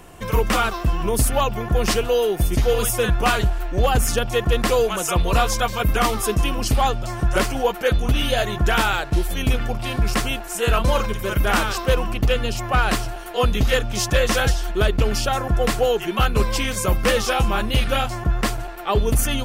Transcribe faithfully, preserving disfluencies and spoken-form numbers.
Hidrocat, nosso álbum congelou, ficou em stand-by. O Oasis já te tentou, mas a moral estava down. Sentimos falta da tua peculiaridade. O feeling curtindo os beats era amor de verdade. Espero que tenhas paz onde quer que estejas. Lá então charro com Bob, mano cheers ao beija, maniga. I will see you